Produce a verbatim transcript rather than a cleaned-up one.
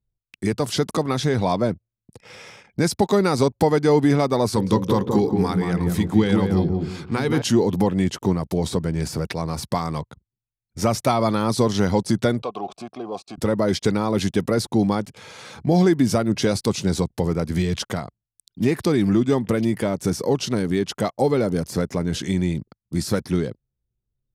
Je to všetko v našej hlave? Nespokojná s odpoveďou vyhľadala som doktorku Marianu Figuerovú, najväčšiu odborníčku na pôsobenie svetla na spánok. Zastáva názor, že hoci tento druh citlivosti treba ešte náležite preskúmať, mohli by za ňu čiastočne zodpovedať viečka. Niektorým ľuďom preniká cez očné viečka oveľa viac svetla než iným, vysvetľuje.